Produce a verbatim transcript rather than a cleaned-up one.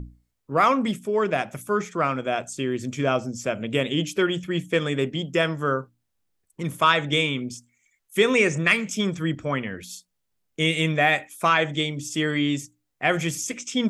round before that, the first round of that series in two thousand seven, again, age thirty-three Finley, they beat Denver in five games. Finley has nineteen three-pointers in, in that five-game series, averages sixteen